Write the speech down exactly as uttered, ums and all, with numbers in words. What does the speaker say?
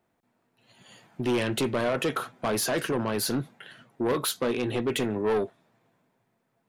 The antibiotic bicyclomycin works by inhibiting Rho.